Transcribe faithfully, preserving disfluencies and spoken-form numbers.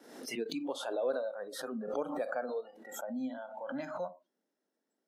estereotipos a la hora de realizar un deporte, a cargo de Estefanía Cornejo.